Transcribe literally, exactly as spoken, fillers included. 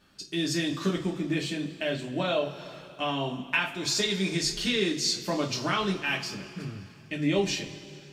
is in critical condition as well um, after saving his kids from a drowning accident mm. in the ocean.